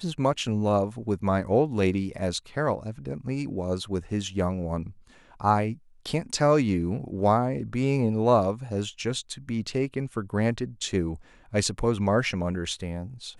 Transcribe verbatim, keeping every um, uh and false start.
as much in love with my old lady as Carol evidently was with his young one. I can't tell you why being in love has just to be taken for granted, too. I suppose Marsham understands.